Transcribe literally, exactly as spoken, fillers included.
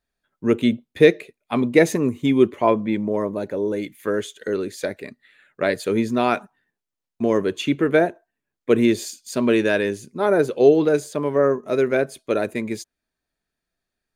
rookie pick. I'm guessing he would probably be more of like a late first, early second, right? So he's not more of a cheaper vet, but he's somebody that is not as old as some of our other vets, but I think is